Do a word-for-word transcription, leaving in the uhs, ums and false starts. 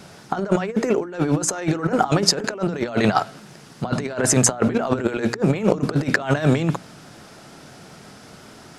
அந்த மையத்தில் உள்ள விவசாயிகளுடன் அமைச்சர் கலந்துரையாடினார். மத்திய அரசின் சார்பில் அவர்களுக்கு மீன் உற்பத்திக்கான மீன்